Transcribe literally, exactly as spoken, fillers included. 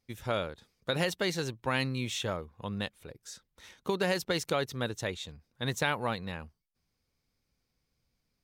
you've heard, but Headspace has a brand new show on Netflix called The Headspace Guide to Meditation, and it's out right now.